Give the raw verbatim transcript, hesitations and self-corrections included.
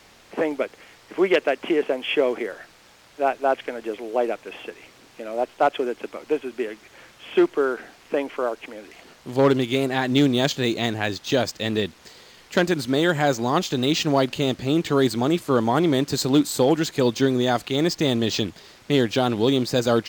thing, but if we get that T S N show here, that that's going to just light up this city. You know, that's that's what it's about. This would be a super thing for our community. Voting began at noon yesterday and has just ended. Trenton's mayor has launched a nationwide campaign to raise money for a monument to salute soldiers killed during the Afghanistan mission. Mayor John Williams says our